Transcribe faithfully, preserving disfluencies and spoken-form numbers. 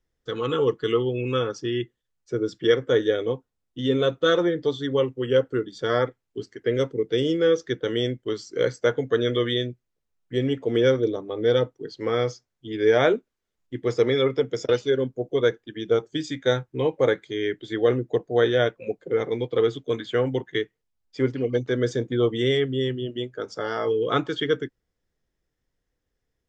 semana, porque luego una así se despierta y ya, ¿no? Y en la tarde, entonces igual voy a priorizar, pues que tenga proteínas, que también pues está acompañando bien, bien mi comida de la manera pues más ideal. Y pues también ahorita empezar a hacer un poco de actividad física, ¿no? Para que pues igual mi cuerpo vaya como que agarrando otra vez su condición, porque sí, últimamente me he sentido bien, bien, bien, bien cansado. Antes, fíjate,